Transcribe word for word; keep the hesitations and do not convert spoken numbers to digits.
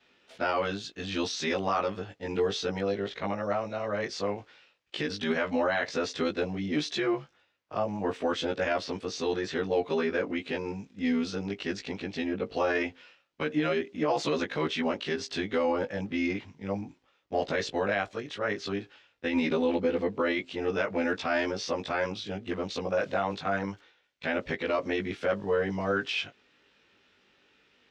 now is, is you'll see a lot of indoor simulators coming around now, right? So kids do have more access to it than we used to. Um, we're fortunate to have some facilities here locally that we can use and the kids can continue to play. But, you know, you also as a coach, you want kids to go and be, you know, multi-sport athletes, right? So they need a little bit of a break. You know, that winter time is sometimes, you know, give them some of that downtime, kind of pick it up maybe February, March.